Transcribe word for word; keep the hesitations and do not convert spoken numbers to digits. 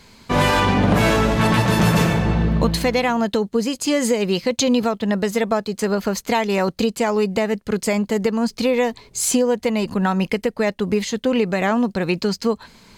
От федералната опозиция заявиха, че нивото на безработица в Австралия от три цяло и девет процента демонстрира силата на икономиката, която бившото либерално правителство